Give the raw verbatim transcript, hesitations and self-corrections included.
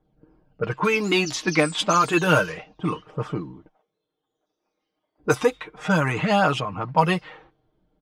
but a queen needs to get started early to look for food. The thick, furry hairs on her body